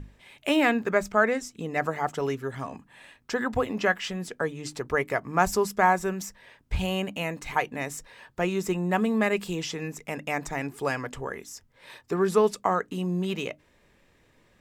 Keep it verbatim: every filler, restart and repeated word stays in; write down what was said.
And the best part is, you never have to leave your home. Trigger point injections are used to break up muscle spasms, pain, and tightness by using numbing medications and anti-inflammatories. The results are immediate.